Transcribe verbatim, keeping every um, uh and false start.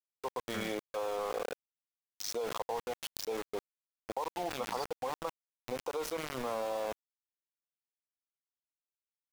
ازاي خلاص ازاي كده. وبرضه من الحاجات المهمه ان انت لازم